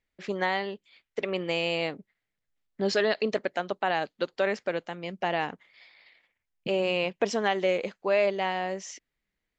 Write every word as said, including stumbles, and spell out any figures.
Al final terminé no solo interpretando para doctores, pero también para eh, personal de escuelas